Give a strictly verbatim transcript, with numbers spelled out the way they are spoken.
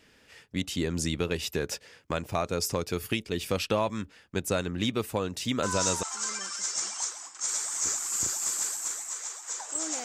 Wie T M Z berichtet, mein Vater ist heute friedlich verstorben, mit seinem liebevollen Team an seiner Seite.